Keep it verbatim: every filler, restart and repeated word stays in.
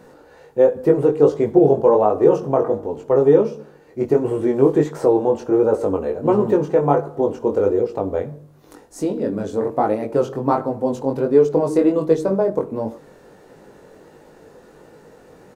Temos aqueles que empurram para o lado de Deus, que marcam pontos para Deus, e temos os inúteis que Salomão descreveu dessa maneira. Mas não temos quem marque pontos contra Deus também? Sim, mas reparem, aqueles que marcam pontos contra Deus estão a ser inúteis também, porque não...